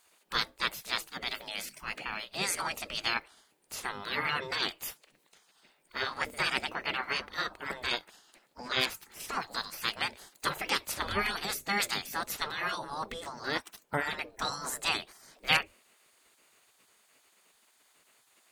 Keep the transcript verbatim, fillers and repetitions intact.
But that's just a bit of news. Corey Perry is going to be there tomorrow night. Uh, with that, I think we're going to wrap up on that last short little segment. Don't forget, tomorrow is Thursday, so tomorrow will be Locked On Gulls Day. There